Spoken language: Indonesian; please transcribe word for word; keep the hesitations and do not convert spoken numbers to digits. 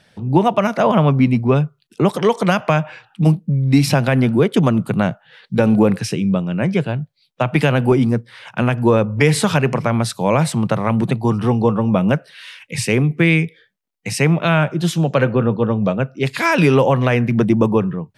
Gue gak pernah tahu nama bini gue. Lo, lo kenapa? Disangkanya gue cuman kena gangguan keseimbangan aja kan. Tapi karena gue inget anak gue besok hari pertama sekolah. Sementara rambutnya gondrong-gondrong banget. S M P, S M A itu semua pada gondrong-gondrong banget. Ya kali lo online tiba-tiba gondrong.